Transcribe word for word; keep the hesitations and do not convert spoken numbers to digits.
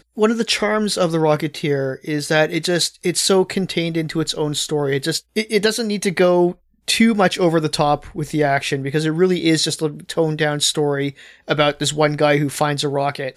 One of the charms of The Rocketeer is that it just, it's so contained into its own story. It just, it, it doesn't need to go too much over the top with the action because it really is just a toned down story about this one guy who finds a rocket.